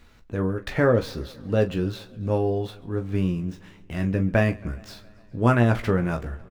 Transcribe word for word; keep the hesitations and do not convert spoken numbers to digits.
There were terraces, ledges, knolls, ravines, and embankments, one after another.